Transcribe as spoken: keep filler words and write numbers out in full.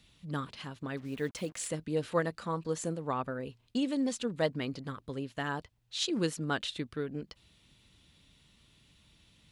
not have my reader take Sepia for an accomplice in the robbery. Even Mister Redmayne did not believe that. She was much too prudent.